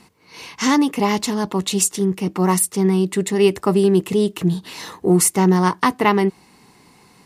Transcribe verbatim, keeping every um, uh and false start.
Hani kráčala po čistinke porastenej čučoriedkovými kríkmi. Ústa mala atrament